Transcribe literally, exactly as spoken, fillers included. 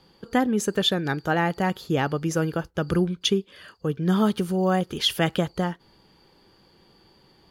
Természetesen nem találták, hiába bizonygatta Brumcsi, hogy nagy volt és fekete.